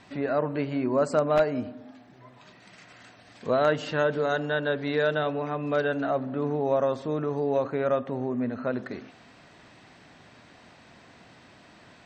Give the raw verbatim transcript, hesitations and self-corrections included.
في أرضه وسمائه وأشهد أن نبينا محمدا عبده ورسوله وخيرته من خلقه